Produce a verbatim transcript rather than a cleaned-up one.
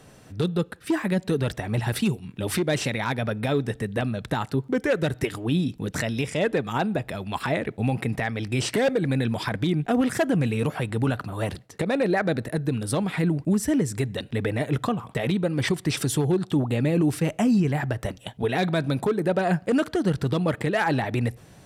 ضدك في حاجات تقدر تعملها فيهم. لو في بشري عجبك جودة الدم بتاعته بتقدر تغويه وتخليه خادم عندك او محارب، وممكن تعمل جيش كامل من المحاربين او الخدم اللي يروحوا يجيبوا لك موارد. كمان اللعبة بتقدم نظام حلو وسلس جدا لبناء القلعة، تقريبا ما شفتش في سهولته وجماله في اي لعبة تانية. والاجمد من كل ده بقى انك تقدر تدمر كلاع اللاعبين